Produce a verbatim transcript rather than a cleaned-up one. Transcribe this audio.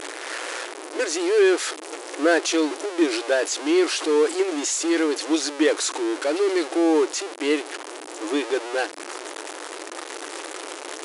Мирзиёев начал убеждать мир, что инвестировать в узбекскую экономику теперь выгодно.